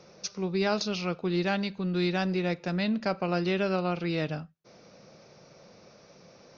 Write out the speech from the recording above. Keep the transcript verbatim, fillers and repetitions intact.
pluvials es recolliran i conduiran directament cap a la llera de la riera.